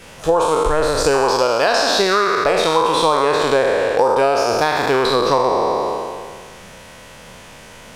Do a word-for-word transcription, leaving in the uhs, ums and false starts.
force of presence there was necessary based on what you saw yesterday, or does the fact that there was no trouble